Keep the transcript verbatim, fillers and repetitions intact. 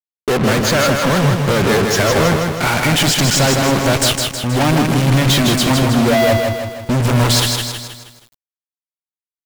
It might sound fun, but it's how it works. Uh, interesting side note, that's one, you mentioned it's one of the, uh, the most